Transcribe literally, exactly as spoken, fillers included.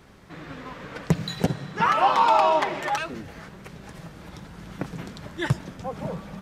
No! Yes!